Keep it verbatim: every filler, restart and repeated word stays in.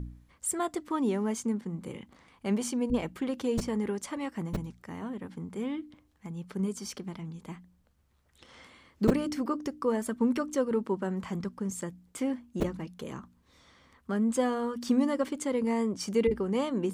스마트폰 이용하시는 분들 엠비씨 미니 애플리케이션으로 참여 가능하니까요. 여러분들 많이 보내주시기 바랍니다. 노래 두 곡 듣고 와서 본격적으로 보밤 단독 콘서트 이어갈게요. 먼저 김윤아가 피처링한 G드래곤의